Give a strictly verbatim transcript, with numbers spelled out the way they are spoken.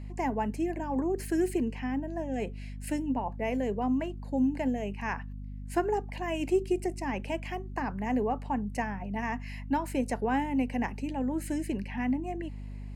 แต่วันที่เรารูดซื้อสินค้านั้นเลยซึ่งบอกได้เลยว่าไม่คุ้มกันเลยค่ะสำหรับใครที่คิดจะจ่ายแค่ขั้นต่ำนะหรือว่าผ่อนจ่ายนะคะนอกเสียจากว่าในขณะที่เรารูดซื้อสินค้านั้นเนี่ยมี